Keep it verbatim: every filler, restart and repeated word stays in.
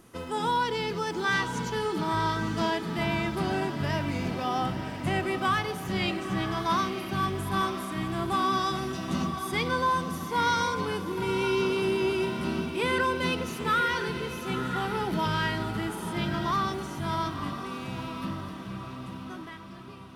Thought it would last too long, but they were very wrong. Everybody sing, sing along, song, song, sing along. Sing along song with me. It'll make you smile if you sing for a while. This sing along song with me.